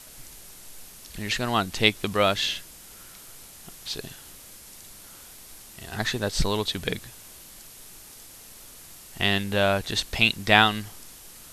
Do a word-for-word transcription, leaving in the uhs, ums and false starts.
You're just going to want to take the brush. Let's see. Yeah, actually, that's a little too big. And uh, just paint down